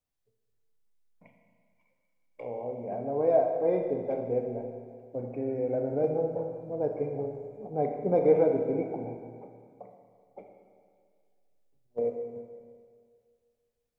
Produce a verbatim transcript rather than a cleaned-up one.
Oh, ya, la voy a, voy a intentar verla, porque la verdad no, no, no la tengo. Una, una guerra de películas.